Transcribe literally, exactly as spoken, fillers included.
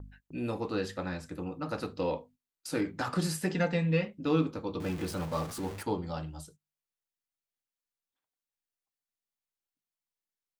のことでしかないですけども、なんかちょっと、そういう学術的な点でどういったことを勉強したのか、すごく興味があります。